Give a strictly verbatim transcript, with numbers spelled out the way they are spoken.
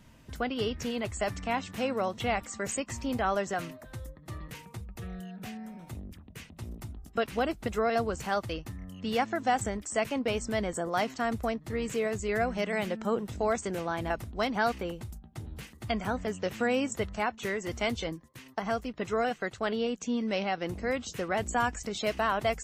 twenty eighteen Accept cash payroll checks for sixteen dollars a month. But what if Pedroia was healthy? The effervescent second baseman is a lifetime point three hundred hitter and a potent force in the lineup, when healthy. And health is the phrase that captures attention. A healthy Pedroia for twenty eighteen may have encouraged the Red Sox to ship out ex